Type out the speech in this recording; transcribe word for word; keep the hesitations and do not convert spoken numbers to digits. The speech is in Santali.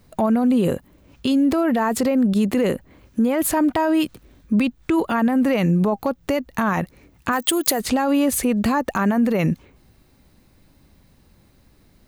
ᱚᱱᱚᱞᱤᱭᱟᱹ ᱤᱱᱫᱚᱨ ᱨᱟᱡᱽ ᱨᱮᱱ ᱜᱤᱫᱽᱨᱟᱹ ᱧᱮᱞᱥᱟᱢᱴᱟᱣᱤᱡ ᱵᱤᱴᱴᱩ ᱟᱱᱚᱱᱫᱚ ᱨᱮᱱ ᱵᱚᱠᱚᱛᱛᱮᱫ ᱟᱨ ᱟᱹᱪᱩ ᱪᱟᱪᱞᱟᱣᱤᱭᱟᱹ ᱥᱤᱫᱫᱟᱨᱛᱷᱚ ᱟᱱᱚᱱᱫᱚ ᱨᱮᱱ